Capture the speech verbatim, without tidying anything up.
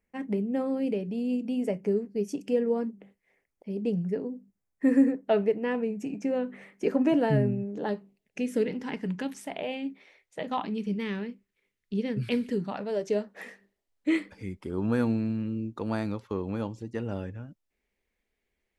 đến nơi để đi đi giải cứu cái chị kia luôn. Thấy đỉnh dữ. Ở Việt Nam mình chị chưa, chị không biết là Ừ. là cái số điện thoại khẩn cấp sẽ sẽ gọi như thế nào ấy. Ý là em thử gọi bao giờ chưa? Thì kiểu mấy ông công an ở phường mấy ông sẽ trả lời đó.